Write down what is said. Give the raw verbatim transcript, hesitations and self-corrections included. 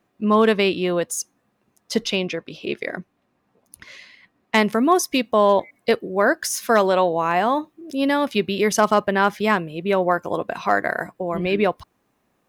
motivate you. It's to change your behavior. And for most people, it works for a little while. You know, if you beat yourself up enough, yeah, maybe you'll work a little bit harder, or mm-hmm. maybe you'll